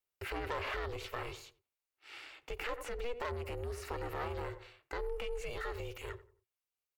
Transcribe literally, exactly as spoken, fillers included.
Der Fall war herrlich weich. Die Katze blieb eine genussvolle Weile, dann ging sie ihre Wege.